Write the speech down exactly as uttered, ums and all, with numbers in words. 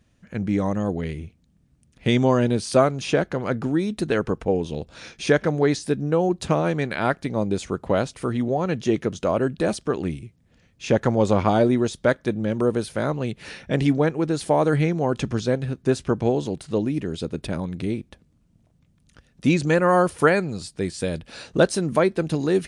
and be on our way. Hamor and his son Shechem agreed to their proposal. Shechem wasted no time in acting on this request, for he wanted Jacob's daughter desperately. Shechem was a highly respected member of his family, and he went with his father Hamor to present this proposal to the leaders at the town gate. "These men are our friends," they said. "Let's invite them to live